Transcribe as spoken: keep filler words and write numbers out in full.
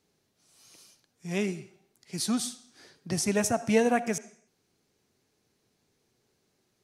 Hey, Jesús, decirle a esa piedra que